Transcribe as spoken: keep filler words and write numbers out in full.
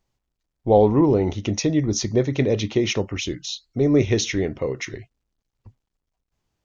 While ruling, he continued with significant educational pursuits, mainly history and poetry.